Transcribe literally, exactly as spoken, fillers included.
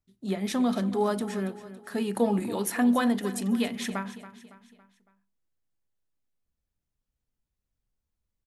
延伸了很多，就是可以供旅游参观的这个景点，是吧？